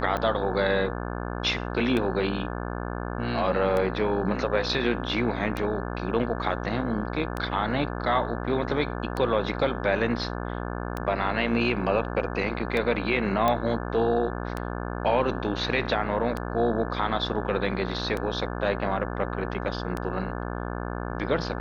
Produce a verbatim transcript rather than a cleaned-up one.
रादड़ हो गए, छिपकली हो गई और हम्म जो मतलब ऐसे जो जीव हैं जो कीड़ों को खाते हैं, उनके खाने का उपयोग मतलब एक इकोलॉजिकल बैलेंस बनाने में ये मदद करते हैं, क्योंकि अगर ये ना हो तो और दूसरे जानवरों को वो खाना शुरू कर देंगे, जिससे हो सकता है कि हमारे प्रकृति का संतुलन बिगड़ सकता है।